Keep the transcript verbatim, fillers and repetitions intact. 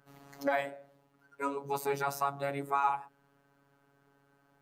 Aí, você já sabe derivar.